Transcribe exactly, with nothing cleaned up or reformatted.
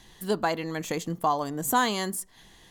the Biden administration following the science.